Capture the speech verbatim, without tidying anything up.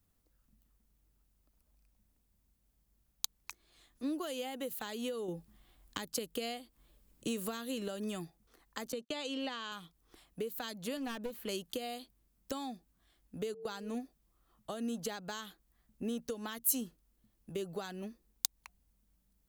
Ngoye befayo acheke ivoire l'oignon acheke ila befajuenga befleike thon beguanu oni djaba ni tomati beguanu